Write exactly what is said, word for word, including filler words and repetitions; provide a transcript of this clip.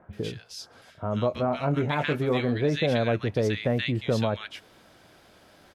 Um, but, but on behalf of the organization, I'd like to say thank you so much